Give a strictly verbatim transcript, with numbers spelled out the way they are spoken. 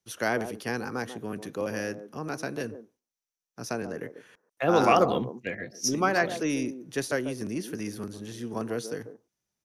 subscribe if you can. I'm actually going to go ahead. Oh, I'm not signed in. I'll sign in later. I have a lot of Um, them there. It we might seems like. actually just start using these for these ones and just use one wrestler.